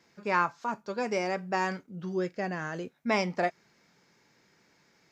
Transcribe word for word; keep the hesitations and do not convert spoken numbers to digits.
che ha fatto cadere ben due canali, mentre